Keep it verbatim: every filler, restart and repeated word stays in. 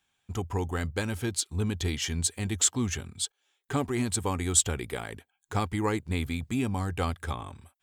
Dental Program Benefits, Limitations, and Exclusions. Comprehensive Audio Study Guide. Copyright Navy B M R dot com.